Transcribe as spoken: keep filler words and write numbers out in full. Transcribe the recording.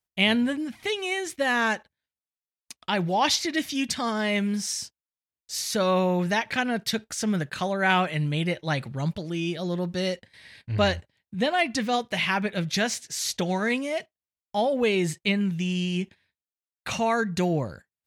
And then the thing is that I washed it a few times, so that kind of took some of the color out and made it like rumply a little bit. Mm. But then I developed the habit of just storing it always in the car door.